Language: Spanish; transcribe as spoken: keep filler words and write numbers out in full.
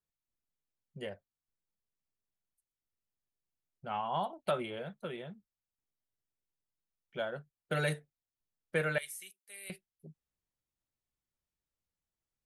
Ya. No, está bien, está bien, claro. Pero la, pero la hiciste,